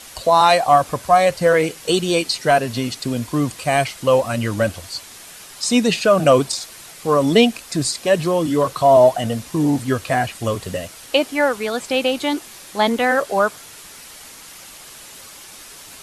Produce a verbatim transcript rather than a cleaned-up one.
Apply our proprietary eighty-eight strategies to improve cash flow on your rentals. See the show notes for a link to schedule your call and improve your cash flow today. If you're a real estate agent, lender, or